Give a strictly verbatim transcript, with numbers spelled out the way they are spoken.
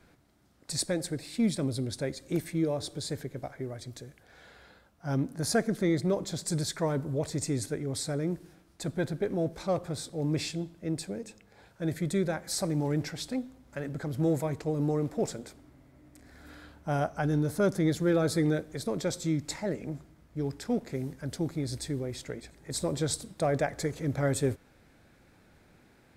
dispense with huge numbers of mistakes if you are specific about who you're writing to. Um, the second thing is not just to describe what it is that you're selling, to put a bit more purpose or mission into it. And if you do that, it's suddenly more interesting and it becomes more vital and more important. Uh, and then the third thing is realizing that it's not just you telling, you're talking, and talking is a two-way street. It's not just didactic, imperative.